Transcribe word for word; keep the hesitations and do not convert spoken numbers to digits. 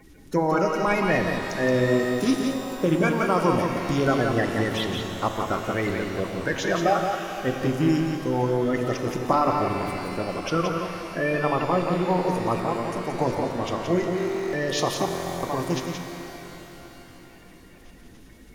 Το ερώτημα είναι, ε, τι περιμένουμε να δούμε. Πήραμε μια γεύση από τα τρέιλερ που έχουμε παίξει, αλλά επειδή το έχετε ασχοληθεί πάρα πολύ με αυτό το θέμα, το ξέρω, ε, να μας βάλει λίγο, όχι μας βάλει, τον κόσμο που μας ακούει, ε, σε αυτό που ακολουθήσει.